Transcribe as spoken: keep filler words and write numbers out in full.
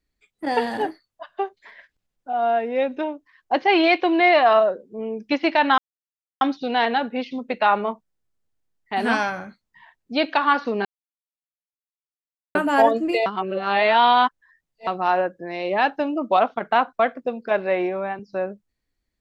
हाँ। आ, ये तो अच्छा, ये तुमने अ, म, किसी का नाम सुना है ना, भीष्म पितामह, है ना? हाँ, ये कहाँ सुना है? महाभारत कौन में। से हमला आया? महाभारत में? यार तुम तो बहुत फटाफट तुम कर रही हो आंसर।